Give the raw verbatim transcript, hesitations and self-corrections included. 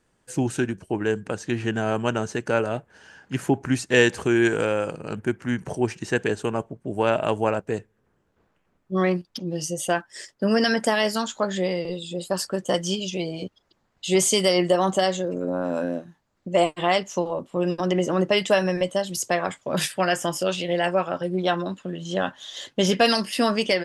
source du problème, parce que généralement dans ces cas-là, il faut plus être euh, un peu plus proche de ces personnes-là pour pouvoir avoir la paix. Oui, ben c'est ça. Donc, oui, non, mais tu as raison. Je crois que je vais, je vais faire ce que tu as dit. Je vais, je vais essayer d'aller davantage euh, vers elle pour, pour lui demander. Mais on n'est pas du tout à même étage, mais c'est pas grave. Je prends, je prends l'ascenseur. J'irai la voir régulièrement pour lui dire. Mais j'ai pas non plus envie qu'elle